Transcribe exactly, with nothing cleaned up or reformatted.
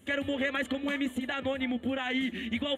Quero morrer mais como um M C da Anônimo por aí. Igual